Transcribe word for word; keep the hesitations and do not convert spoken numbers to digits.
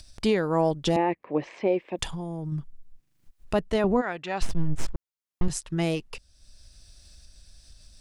Dear old Jack was safe at home, but there were adjustments we must make.